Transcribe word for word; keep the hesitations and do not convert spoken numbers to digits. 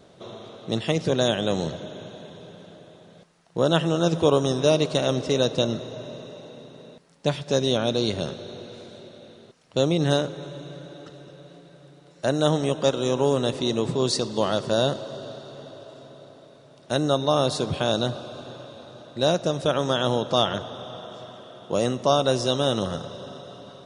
من حيث لا يعلمون. ونحن نذكر من ذلك أمثلة تحتذي عليها، فمنها أنهم يقررون في نفوس الضعفاء أن الله سبحانه لا تنفع معه طاعة وإن طال زمانها،